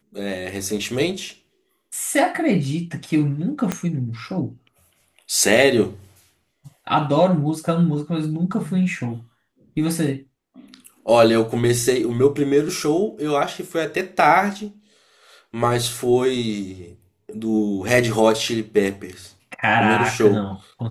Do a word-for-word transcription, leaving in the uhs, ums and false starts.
é, recentemente? Você acredita que eu nunca fui num show? Sério? Adoro música, amo música, mas nunca fui em show. E você? Olha, eu comecei. O meu primeiro show, eu acho que foi até tarde, mas foi do Red Hot Chili Peppers. Primeiro Caraca, show. não.